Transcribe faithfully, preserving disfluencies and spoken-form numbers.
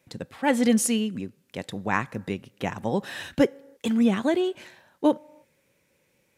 to the presidency, you get to whack a big gavel. But in reality, well,